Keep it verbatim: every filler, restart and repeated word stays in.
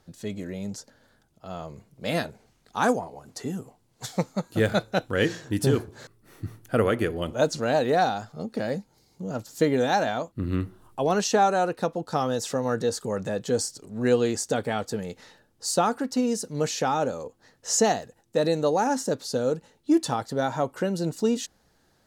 and figurines. Um, man, I want one too. Yeah, right? Me too. How do I get one? That's rad. Yeah. Okay. We'll have to figure that out. Mm-hmm. I want to shout out a couple comments from our Discord that just really stuck out to me. Socrates Machado said that in the last episode, you talked about how Crimson Fleet